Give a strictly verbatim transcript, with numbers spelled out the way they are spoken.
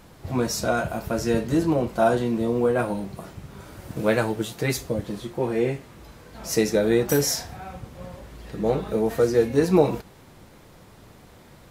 começar a fazer a desmontagem de um guarda-roupa. Um guarda-roupa de três portas de correr, seis gavetas, tá bom? Eu vou fazer a desmontagem.